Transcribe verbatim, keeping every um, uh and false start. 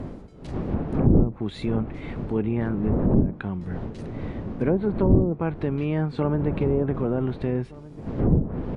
nueva fusión podrían detener a Cumber. Pero eso es todo de parte mía. Solamente quería recordarle a ustedes